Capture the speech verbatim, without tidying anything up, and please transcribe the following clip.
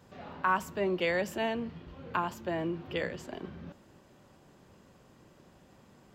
Aspen Garrison, Aspen Garrison.